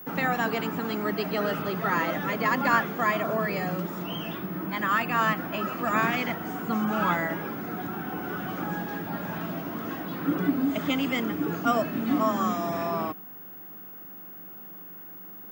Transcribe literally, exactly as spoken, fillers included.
Fair without getting something ridiculously fried. My dad got fried Oreos, and I got a fried s'more. I can't even, oh, oh.